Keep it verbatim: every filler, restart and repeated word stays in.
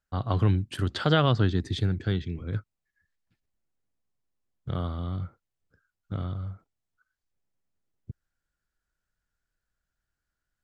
아, 아, 그럼 주로 찾아가서 이제 드시는 편이신 거예요? 아, 아,